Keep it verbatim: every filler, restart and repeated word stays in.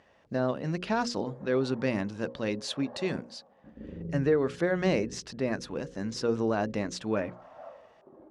Now in the castle there was a band that played sweet tunes, and there were fair maids to dance with, and so the lad danced away.